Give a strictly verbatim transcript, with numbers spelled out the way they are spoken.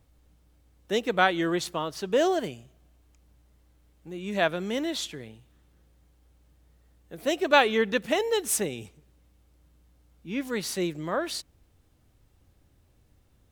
Think about your responsibility. That you have a ministry. And think about your dependency. You've received mercy.